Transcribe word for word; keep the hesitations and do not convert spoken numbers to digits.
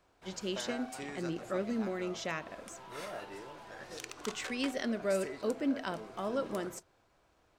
vegetation and the early morning shadows. The trees and the road opened up all at once